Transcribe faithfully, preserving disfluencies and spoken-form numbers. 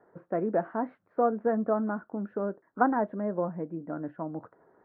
دادگستری به هشت سال زندان محکوم شد و نجمه واحدی دانش آموخت